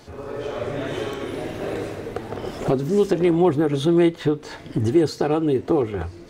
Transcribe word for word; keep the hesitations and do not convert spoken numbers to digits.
Под внутренним можно разуметь вот две стороны тоже.